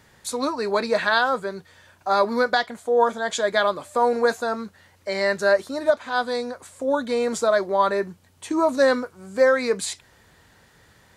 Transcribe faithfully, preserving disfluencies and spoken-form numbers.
absolutely, what do you have? And uh, we went back and forth, and actually I got on the phone with him, and uh, he ended up having four games that I wanted, two of them very obscure.